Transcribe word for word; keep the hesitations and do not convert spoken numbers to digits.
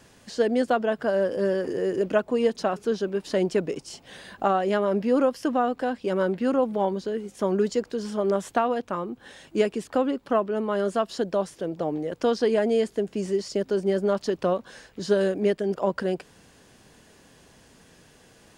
że mi zabraka, brakuje czasu, żeby wszędzie być. Ja mam biuro w Suwałkach, ja mam biuro w Łomży, są ludzie, którzy są na stałe tam i jakikolwiek problem mają zawsze dostęp do mnie. To, że ja nie jestem fizycznie, to nie znaczy to, że mnie ten okręg